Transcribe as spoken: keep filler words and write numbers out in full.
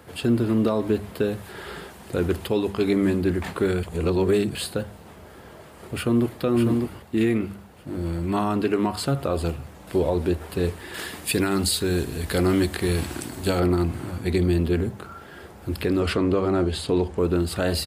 Чындыгында албетте бир толук эгемендүүлүккө эле кобойбуз да. Ошондуктан эң маанилүү максат азыр бул албетте финансы, экономика жагынан эгемендүүлүк. Анткени ошондо гана биз толук бойдон саясий